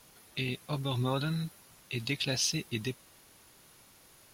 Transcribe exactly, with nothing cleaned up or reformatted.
Et Obermörden est déclassé et dépeuplé.